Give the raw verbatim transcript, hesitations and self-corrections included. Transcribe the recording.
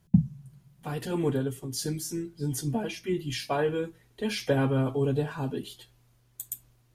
Weitere Modelle von Simpson sind zum Beispiel die Schwalbe, der Sperber oder der Habicht.